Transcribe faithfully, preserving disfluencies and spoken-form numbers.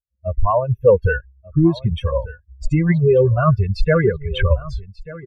A pollen filter. Cruise control. Steering wheel mounted stereo controls.